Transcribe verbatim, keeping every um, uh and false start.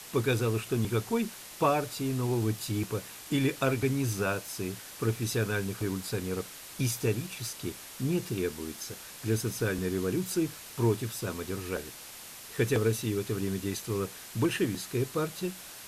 показало, что никакой партии нового типа или организации профессиональных революционеров исторически не требуется для социальной революции против самодержавия. Хотя в России в это время действовала большевистская партия,